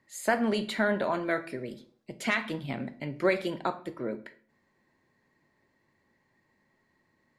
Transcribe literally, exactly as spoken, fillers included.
suddenly turned on Mercury, attacking him and breaking up the group.